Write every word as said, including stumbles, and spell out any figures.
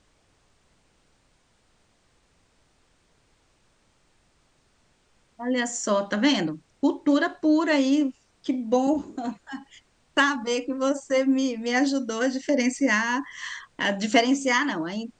Olha só, tá vendo? Cultura pura aí, que bom saber que você me, me ajudou a diferenciar, a diferenciar não, a